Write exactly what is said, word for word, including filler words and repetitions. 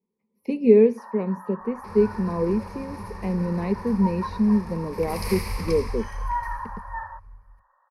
Figures from Statistics Mauritius and United Nations Demographic Yearbook.